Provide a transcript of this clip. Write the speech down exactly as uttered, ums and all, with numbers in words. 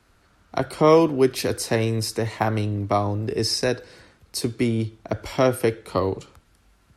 A code which attains the Hamming bound is said to be a perfect code.